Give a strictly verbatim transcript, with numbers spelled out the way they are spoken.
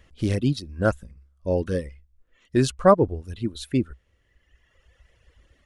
He had eaten nothing all day. It is probable that he was feverish.